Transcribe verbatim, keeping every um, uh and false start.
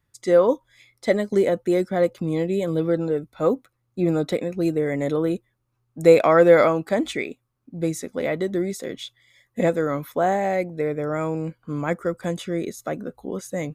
still technically a theocratic community and live under the Pope, even though technically they're in Italy. They are their own country, basically. I did the research. They have their own flag. They're their own micro country. It's like the coolest thing.